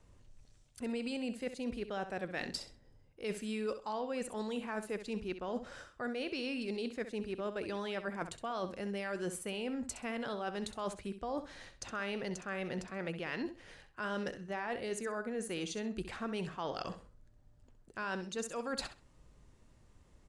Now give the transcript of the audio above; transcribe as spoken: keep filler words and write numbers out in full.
and maybe you need fifteen people at that event. If you always only have fifteen people, or maybe you need fifteen people, but you only ever have twelve, and they are the same ten, eleven, twelve people time and time and time again, um, that is your organization becoming hollow. Um, just over time.